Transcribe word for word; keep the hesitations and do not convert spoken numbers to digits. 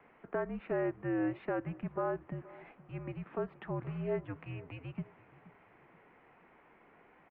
पता नहीं, शायद शादी के बाद ये मेरी फर्स्ट होली है जो कि दीदी के